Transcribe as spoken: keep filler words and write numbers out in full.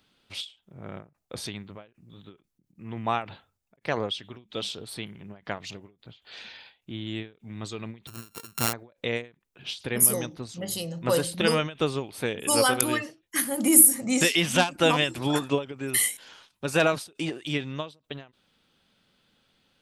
uh, assim, de, de, no mar, aquelas grutas, assim, não é caves, não grutas, e uma zona muito bonita, a água é extremamente azul, azul. Imagino, mas pois, é extremamente do, azul, sim, exatamente diz, diz, exatamente, Blue Lagoon, mas era, e, e nós apanhámos